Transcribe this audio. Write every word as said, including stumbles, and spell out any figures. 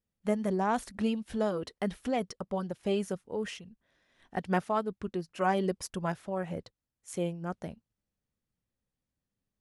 Then the last gleam flowed and fled upon the face of ocean, and my father put his dry lips to my forehead, saying nothing.